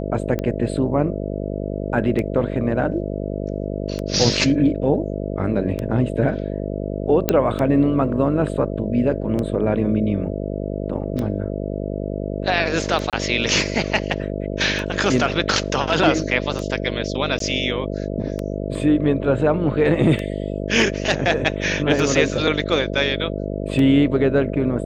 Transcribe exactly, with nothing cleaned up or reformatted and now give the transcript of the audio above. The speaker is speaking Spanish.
hasta que te suban a director general o C E O, ándale, ahí está, o trabajar en un McDonald's toda tu vida con un salario mínimo. Tómala. Eso está fácil. Acostarme con todas las sí. jefas hasta que me suban a C E O. Sí, mientras sea mujer. No eso sí, ese es el único detalle, ¿no? Sí, porque tal que uno